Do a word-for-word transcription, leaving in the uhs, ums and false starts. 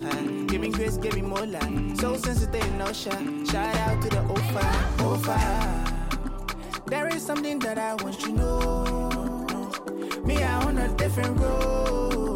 Give me grace, give me more life. So sensitive, no shy. Shout out to the oh five, oh five. There is something that I want you to know. Me, I on a different road.